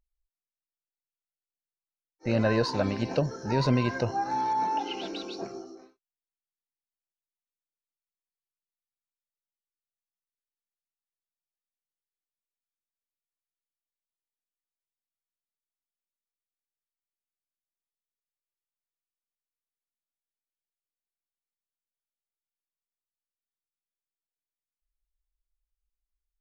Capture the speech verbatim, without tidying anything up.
Digan adiós al amiguito. Adiós, amiguito.